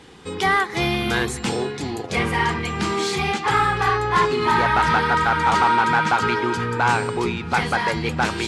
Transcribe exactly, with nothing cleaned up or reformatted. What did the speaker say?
Carré. Mince contour. Des amis couchés. Il y a papa, papa, papa, maman, barbidou, barbouille, barbabelle et barbie.